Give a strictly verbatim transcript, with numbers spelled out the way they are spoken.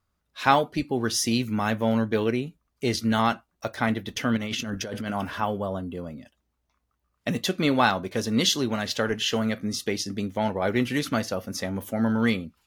how people receive my vulnerability is not a kind of determination or judgment on how well I'm doing it. And it took me a while, because initially when I started showing up in these spaces and being vulnerable, I would introduce myself and say, I'm a former Marine.